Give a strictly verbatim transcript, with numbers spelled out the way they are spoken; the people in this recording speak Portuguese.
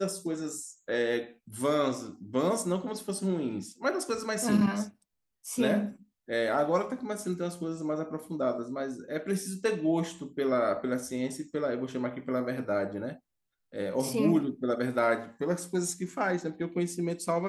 das coisas é, vãs, vãs não como se fossem ruins, mas das coisas mais simples, Aham. né? Sim. É, agora está começando a ter umas coisas mais aprofundadas, mas é preciso ter gosto pela, pela ciência e pela, eu vou chamar aqui pela verdade, né? É, Sim. orgulho pela verdade, pelas coisas que faz, né? Porque o conhecimento salva